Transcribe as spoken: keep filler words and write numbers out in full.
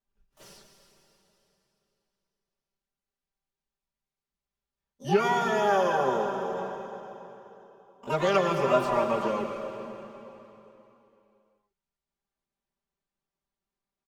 Yo! Da quella was the last one, no joke.